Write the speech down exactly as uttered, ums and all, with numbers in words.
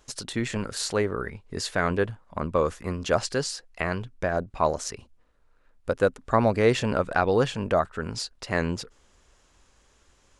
institution of slavery is founded on both injustice and bad policy, but that the promulgation of abolition doctrines tends